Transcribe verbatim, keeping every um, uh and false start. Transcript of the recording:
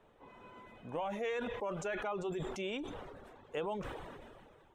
গ্রহের পর্যায়কাল যদি টি এবং